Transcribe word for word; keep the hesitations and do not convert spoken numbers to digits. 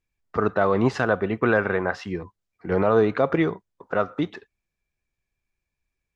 protagoniza la película El Renacido? ¿Leonardo DiCaprio, Brad Pitt